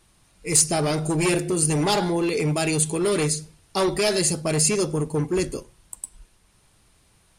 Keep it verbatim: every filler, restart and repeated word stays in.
Estaban cubiertos de mármol en varios colores, aunque ha desaparecido por completo.